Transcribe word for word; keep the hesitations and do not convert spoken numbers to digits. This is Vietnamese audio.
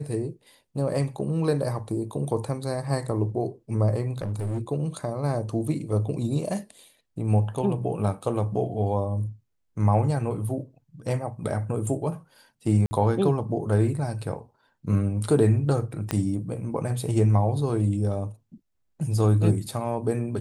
thế. Nhưng mà em cũng lên đại học thì cũng có tham gia hai câu lạc bộ mà em cảm thấy cũng khá là thú vị và cũng ý nghĩa. Thì một câu lạc bộ là câu lạc bộ ờ, máu nhà nội vụ, em học đại học nội vụ á. Thì có cái câu Ừ. lạc bộ đấy là kiểu ừm, cứ đến đợt thì bên bọn em sẽ hiến máu rồi ờ, rồi Ừ. gửi cho bên bệnh